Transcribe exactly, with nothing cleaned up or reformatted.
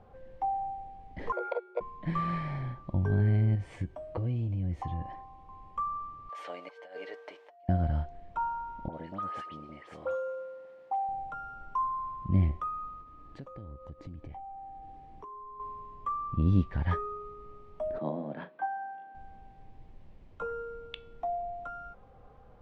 お前すっごいいい匂いする。添い寝してあげるって言ってながら俺のが先に寝そう。ねえ、ちょっとこっち見て。いいから、ほーら。